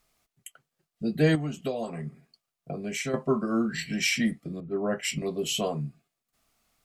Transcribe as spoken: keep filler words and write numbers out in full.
The day was dawning, and the shepherd urged his sheep in the direction of the sun.